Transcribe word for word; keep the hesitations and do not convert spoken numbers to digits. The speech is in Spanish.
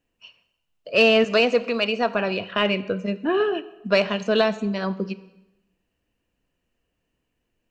Es, voy a ser primeriza para viajar, entonces ¡ah! Viajar sola sí me da un poquito.